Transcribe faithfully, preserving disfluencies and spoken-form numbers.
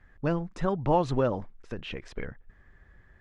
"Well, tell Boswell," said Shakespeare.